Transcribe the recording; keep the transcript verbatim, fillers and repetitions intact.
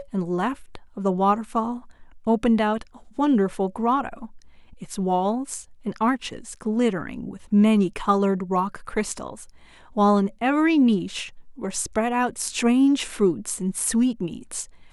and left of the waterfall opened out a wonderful grotto, its walls and arches glittering with many-colored rock crystals, while in every niche were spread out strange fruits and sweetmeats,